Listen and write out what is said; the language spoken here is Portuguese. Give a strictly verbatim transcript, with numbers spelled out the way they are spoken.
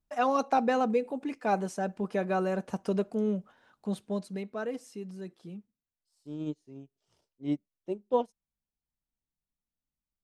É uma tabela bem complicada, sabe? Porque a galera tá toda com, com os pontos bem parecidos aqui. Sim, sim. E tem que torcer